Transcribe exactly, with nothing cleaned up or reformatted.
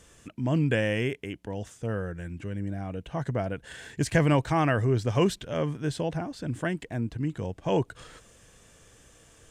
Monday, April third. And joining me now to talk about it is Kevin O'Connor, who is the host of This Old House, and Frank and Tamiko Polk.